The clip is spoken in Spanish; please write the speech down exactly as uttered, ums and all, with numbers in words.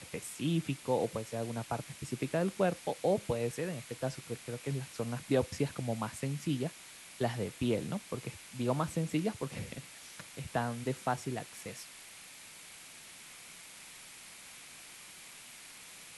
específico o puede ser alguna parte específica del cuerpo o puede ser, en este caso, que creo que son las biopsias como más sencillas, las de piel, ¿no? Porque digo más sencillas porque están de fácil acceso.